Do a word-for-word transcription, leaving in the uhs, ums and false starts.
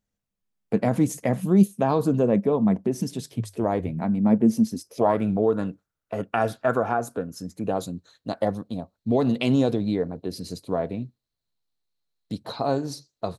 But every every thousand that I go, my business just keeps thriving. I mean, my business is thriving more than it as ever has been since two thousand. Not ever, you know, more than any other year, my business is thriving because of